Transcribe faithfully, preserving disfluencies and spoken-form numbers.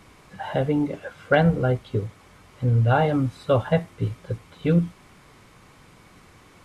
having a friend like you, and I am so happy that you